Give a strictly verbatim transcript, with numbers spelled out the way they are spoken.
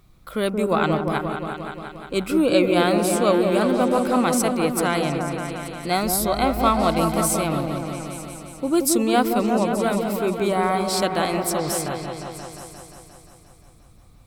Krabi wa anopa. Edru ewia nso a owia no bɛbɔ kama sɛ de taaye no. Nanso ɛmfa hoden kɛse mu. Wobetumi afa mu wɔ bra mfefre bia nhyɛ da ntew sa.